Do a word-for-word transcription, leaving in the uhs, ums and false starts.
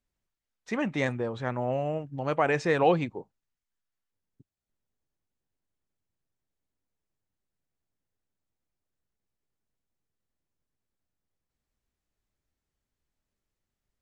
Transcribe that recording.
¿Sí me entiende? O sea, no, no me parece lógico.